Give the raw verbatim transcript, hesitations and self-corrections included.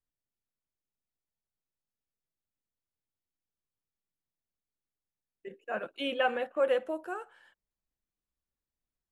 Sí, claro. Y la mejor época,